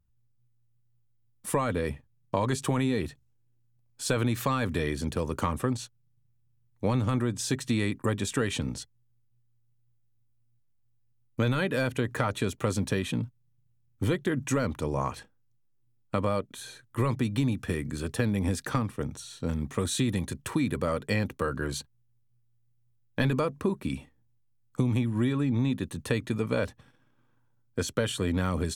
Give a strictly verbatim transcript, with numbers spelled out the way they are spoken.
Friday, August twenty-eighth. seventy-five days until the conference. one hundred sixty-eight registrations. The night after Katya's presentation, Victor dreamt a lot about grumpy guinea pigs attending his conference and proceeding to tweet about ant burgers, and about Pookie, whom he really needed to take to the vet, especially now his